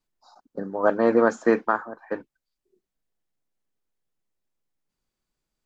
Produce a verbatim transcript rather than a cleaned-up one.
المغنية دي مثلت مع أحمد حلمي.